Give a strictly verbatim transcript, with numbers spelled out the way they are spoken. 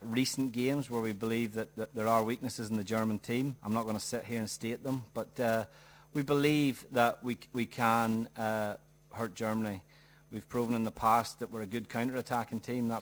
recent games where we believe that, that there are weaknesses in the German team. I'm not going to sit here and state them, but uh, we believe that we, we can uh, hurt Germany. We've proven in the past that we're a good counter-attacking team. That